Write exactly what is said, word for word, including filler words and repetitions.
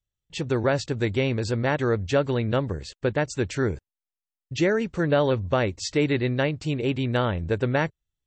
of the rest of the game is a matter of juggling numbers, but that's the truth. Jerry Purnell of Byte stated in nineteen eighty-nine that the Mac